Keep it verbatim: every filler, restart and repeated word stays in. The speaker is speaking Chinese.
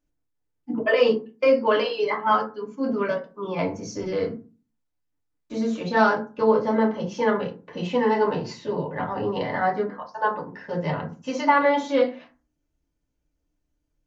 国内在国内，然后读复读了一年，就是就是学校给我专门培训了美培训的那个美术，然后一年，然后就考上了本科这样子。其实他们是